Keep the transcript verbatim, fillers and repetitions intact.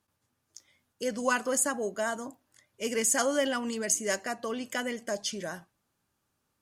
Eduardo es abogado, egresado de la Universidad Católica del Táchira.